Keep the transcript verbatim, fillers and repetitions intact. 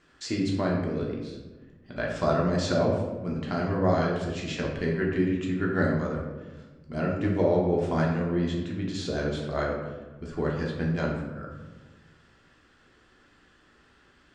exceeds my abilities, and I flatter myself, when the time arrives that she shall pay her duty to her grandmother, Madame Duval will find no reason to be dissatisfied with what has been done for her.